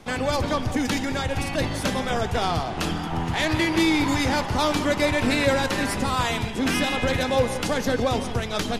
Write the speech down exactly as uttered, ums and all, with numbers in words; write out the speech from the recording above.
And welcome to the United States of America. And indeed, we have congregated here at this time to celebrate a most treasured wellspring of